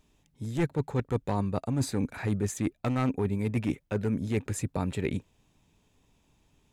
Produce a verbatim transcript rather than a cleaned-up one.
ꯌꯦꯛꯄ ꯈꯣꯠꯄ ꯄꯥꯝꯕ ꯑꯃꯁꯨꯡ ꯍꯩꯕꯁꯤ ꯑꯉꯥꯡ ꯑꯣꯏꯔꯤꯉꯩꯗꯒꯤ ꯑꯗꯨꯝ ꯌꯦꯛꯄꯁꯤ ꯄꯥꯝꯖꯔꯛꯏ꯫